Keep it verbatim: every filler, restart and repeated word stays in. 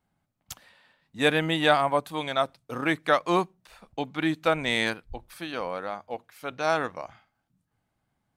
Jeremia, han var tvungen att rycka upp och bryta ner och förgöra och fördärva.